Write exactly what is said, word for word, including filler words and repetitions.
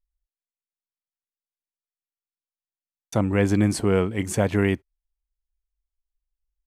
Some resonance will exaggerate